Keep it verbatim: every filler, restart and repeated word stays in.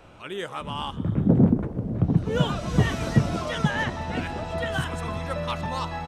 好厉害吧？哎呦，进来，进来！小小子，你这怕什么？